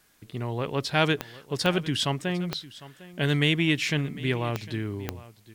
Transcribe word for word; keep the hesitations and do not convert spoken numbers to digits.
You know, let, let's have it. Let's have it do some things, and then maybe it shouldn't be allowed to do